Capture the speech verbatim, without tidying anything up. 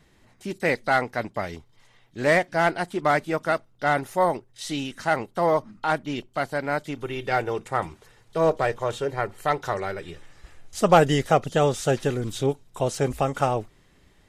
ที่แตกต่างกันไปและการอธิบายเกี่ยวกับการฟ้องสี่ครั้งต่ออดีตประธานาธิบดีโดนัลด์ทรัมป์ต่อไปขอเชิญท่านฟังข่าวรายละเอียดสบายดีครับพระเจ้าใส่เจริญสุขขอเชิญฟังข่าว